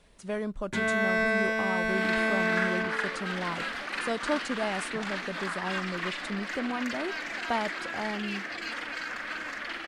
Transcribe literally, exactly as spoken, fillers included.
It's very important to know who you are, where you're from, and where you fit in life. So till today, I still have the desire and the wish to meet them one day, but um,